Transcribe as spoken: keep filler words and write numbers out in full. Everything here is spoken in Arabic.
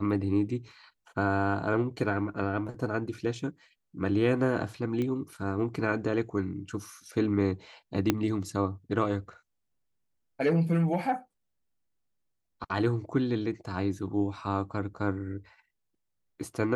محمد هنيدي. فأنا ممكن عم... أنا عامة عندي فلاشة مليانة أفلام ليهم، فممكن أعدي عليك ونشوف فيلم قديم ليهم سوا. إيه رأيك؟ عليهم فيلم بوحة. عليهم كل اللي أنت عايزه، بوحة كركر. استنى